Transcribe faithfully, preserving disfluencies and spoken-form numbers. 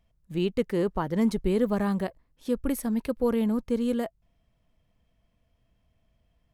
வீட்டுக்கு பதினஞ்சு பேரு வராங்க, எப்படி சமைக்க போறேனோ தெரியல.